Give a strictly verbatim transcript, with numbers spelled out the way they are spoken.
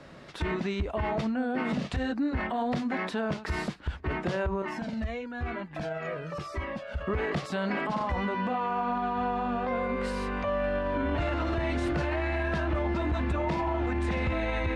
To the owners who didn't own the Turks, but there was a name and address written on the box. Middle-aged man opened the door with tears.